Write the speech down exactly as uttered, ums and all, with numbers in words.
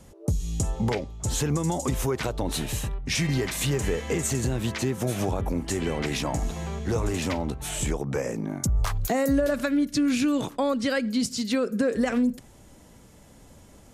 Bon, c'est le moment où il faut être attentif. Juliette Fievet et ses invités vont vous raconter leur légende. Leur légende urbaine. Hello la famille, toujours en direct du studio de l'Ermite.